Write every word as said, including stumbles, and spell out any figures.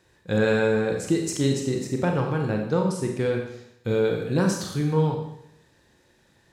Euh, ce qui est, ce qui est, ce qui est, ce qui est pas normal là-dedans, c'est que euh, l'instrument